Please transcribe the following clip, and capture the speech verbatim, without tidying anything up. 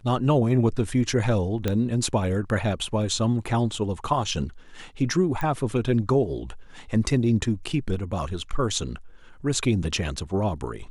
Not knowing what the future held, and inspired perhaps by some counsel of caution, he drew half of it in gold, intending to keep it about his person, risking the chance of robbery.